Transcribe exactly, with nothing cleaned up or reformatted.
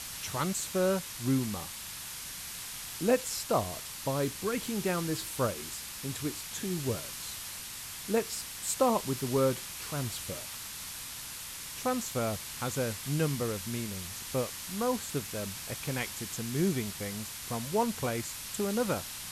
Transfer rumour. Let's start by breaking down this phrase into its two words. Let's start with the word transfer. Transfer has a number of meanings, but most of them are connected to moving things from one place to another.